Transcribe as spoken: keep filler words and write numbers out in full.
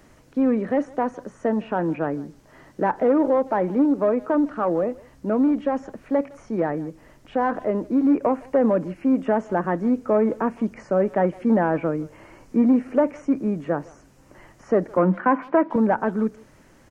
kiuj restas senŝanĝaj. La eŭropaj lingvoj kontraŭe nomiĝas fleksiaj, ĉar en ili ofte modifiĝas la radikoj, afiksoj kaj finaĵoj. Ili fleksiiĝas, sed kontraste kun la aglutinoj